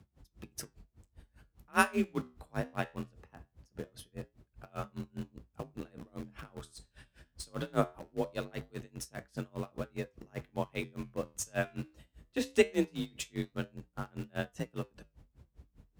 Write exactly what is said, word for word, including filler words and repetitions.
Beetle. I would quite like one as a pet, to be honest with you. Um, I wouldn't let him roam the house. So I don't know what you like with insects and all that, whether you like them or hate them, but um, just dig into YouTube and, and uh, take a look at the